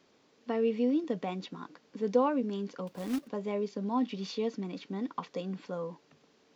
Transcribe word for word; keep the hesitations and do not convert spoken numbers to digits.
by reviewing the benchmark the door remains open but there is a more judicious management of the inflow